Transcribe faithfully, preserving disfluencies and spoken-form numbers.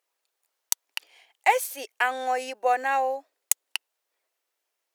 Esi aŋɔ yibɔ na wo.